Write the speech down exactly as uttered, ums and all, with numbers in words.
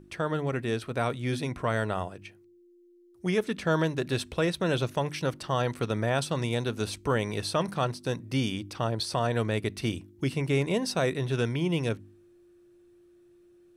determine what it is without using prior knowledge. We have determined that displacement as a function of time for the mass on the end of the spring is some constant d times sine omega t. We can gain insight into the meaning of